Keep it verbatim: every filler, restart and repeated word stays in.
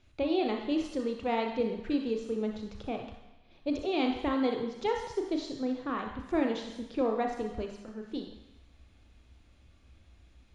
Diana hastily dragged in the previously mentioned keg, and Anne found that it was just sufficiently high to furnish a secure resting place for her feet.